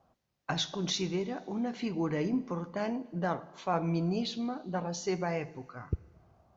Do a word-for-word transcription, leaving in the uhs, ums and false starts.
Es considera una figura important del feminisme de la seva època.